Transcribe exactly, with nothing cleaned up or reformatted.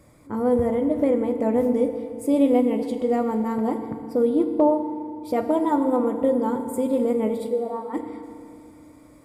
அவங்க ரெண்டு பேருமே தொடர்ந்து சீரியலில் நடிச்சுட்டு தான் வந்தாங்க. ஸோ இப்போது ஷபானா அவங்க மட்டும்தான் சீரியலில் நடிச்சுட்டு வராங்க.